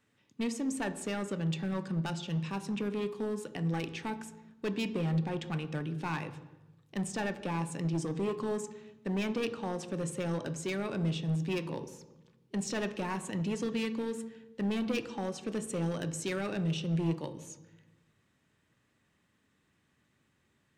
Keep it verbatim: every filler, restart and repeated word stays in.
Newsom said sales of internal combustion passenger vehicles and light trucks would be banned by twenty thirty-five. Instead of gas and diesel vehicles, the mandate calls for the sale of zero-emissions vehicles. Instead of gas and diesel vehicles, the mandate calls for the sale of zero-emission vehicles.